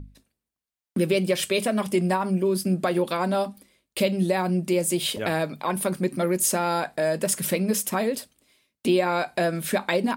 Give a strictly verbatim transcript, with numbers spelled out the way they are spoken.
wir werden ja später noch den namenlosen Bajoraner kennenlernen, der sich ja. ähm, anfangs mit Maritza äh, das Gefängnis teilt, der ähm, für eine